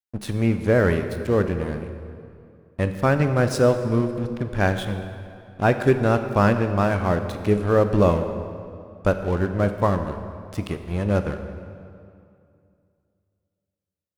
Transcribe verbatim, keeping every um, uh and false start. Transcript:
and to me very extraordinary. And finding myself moved with compassion, I could not find in my heart to give her a blow, but ordered my farmer to get me another.